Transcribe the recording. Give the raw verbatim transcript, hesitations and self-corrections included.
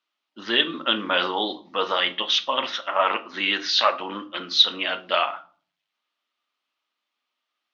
Ddim yn meddwl byddai dosbarth ar ddydd Sadwrn yn syniad da.